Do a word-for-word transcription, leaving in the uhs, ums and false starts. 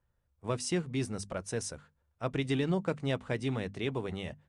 во всех бизнес-процессах определено как необходимое требование